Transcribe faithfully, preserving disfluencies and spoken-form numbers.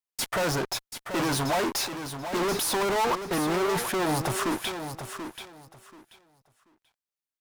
is present. It is white, ellipsoidal, and nearly fills the fruit.